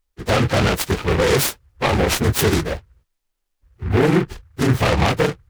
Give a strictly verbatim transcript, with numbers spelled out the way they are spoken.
Капитан канадских ВВС, помощница Рида. Будет информатор